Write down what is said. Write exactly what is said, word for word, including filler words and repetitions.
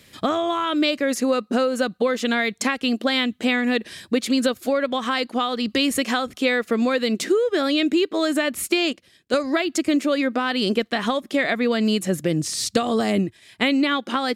Lawmakers who oppose abortion are attacking Planned Parenthood, which means affordable, high-quality, basic health care for more than two billion people is at stake. The right to control your body and get the health care everyone needs has been stolen. And now politicians